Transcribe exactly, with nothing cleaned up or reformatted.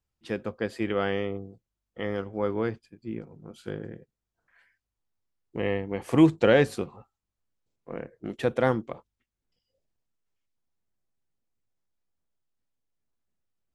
chetos que sirvan en, en el juego este, tío. No sé. Me, me frustra eso. Pues, mucha trampa.